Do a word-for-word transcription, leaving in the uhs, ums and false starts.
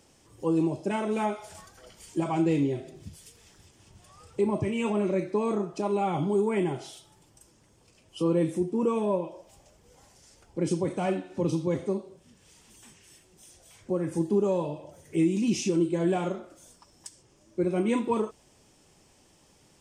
o demostrarla la pandemia. Hemos tenido con el rector charlas muy buenas sobre el futuro presupuestal, por supuesto, por el futuro edilicio, ni que hablar, pero también por